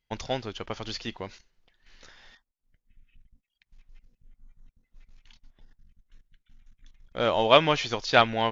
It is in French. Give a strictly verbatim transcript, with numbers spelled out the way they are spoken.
En trente, tu vas pas faire du ski quoi. Euh, en vrai, moi je suis sorti à moins